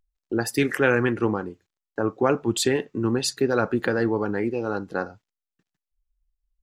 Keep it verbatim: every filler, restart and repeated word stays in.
l'estil clarament romànic, del qual potser només queda la pica d'aigua beneïda de l'entrada.